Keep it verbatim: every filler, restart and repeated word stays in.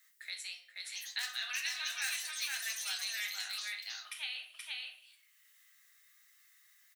Crazy, crazy. Um, I wanted to talk about something that I'm loving right now. Okay, okay.